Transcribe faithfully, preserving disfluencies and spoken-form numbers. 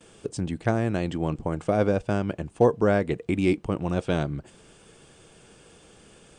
That's in Ukiah, ninety-one point five F M, and Fort Bragg at eighty-eight point one F M.